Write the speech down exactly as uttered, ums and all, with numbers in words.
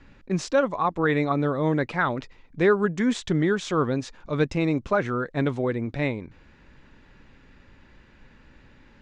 Instead of operating on their own account, they are reduced to mere servants of attaining pleasure and avoiding pain.